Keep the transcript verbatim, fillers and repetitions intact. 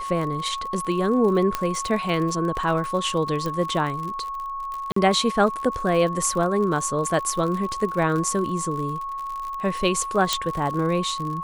vanished as the young woman placed her hands on the powerful shoulders of the giant. And as she felt the play of the swelling muscles that swung her to the ground so easily, her face flushed with admiration.